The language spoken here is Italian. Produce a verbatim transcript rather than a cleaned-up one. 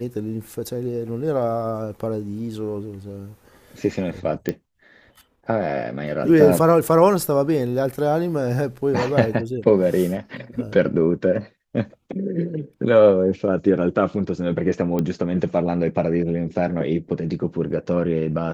cioè, non era il paradiso. Cioè. Sì, sì, infatti. Eh, ma in realtà... Lui, il, faraone, il faraone stava bene, le altre anime, poi vabbè, così. Poverine, eh. perdute. No, infatti, in realtà, appunto, perché stiamo giustamente parlando del paradiso e dell'inferno, ipotetico purgatorio e basta.